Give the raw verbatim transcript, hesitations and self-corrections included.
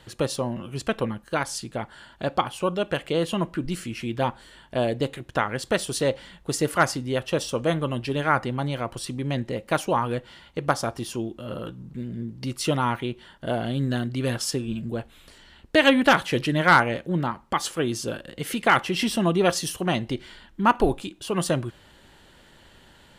spesso rispetto a una classica eh, password, perché sono più difficili da eh, decriptare. Spesso se queste frasi di accesso vengono generate in maniera possibilmente casuale e basate su eh, dizionari eh, in diverse lingue. Per aiutarci a generare una passphrase efficace ci sono diversi strumenti, ma pochi sono semplici.